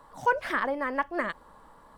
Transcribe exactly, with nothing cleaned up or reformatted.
ค้นหาอะไรนานนักหนา